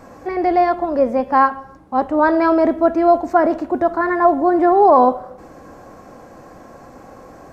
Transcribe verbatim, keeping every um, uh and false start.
Naendelea kuongezeka. Watu wanne wameripotiwa kufariki kutokana na ugonjwa huo